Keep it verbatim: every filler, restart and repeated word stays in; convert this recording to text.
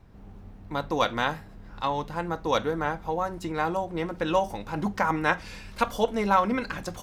มาตรวจมะเอาท่านมาตรวจด้วยมะเพราะว่าจริงๆแล้วโรคนี้มันเป็นโรคของพันธุกรรมนะถ้าพบในเรานี่มันอาจจะพ